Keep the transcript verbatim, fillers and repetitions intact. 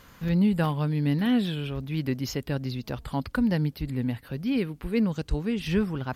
Bienvenue dans Remue Ménage, aujourd'hui de dix-sept heures à dix-huit heures trente comme d'habitude le mercredi, et vous pouvez nous retrouver, je vous le rappelle,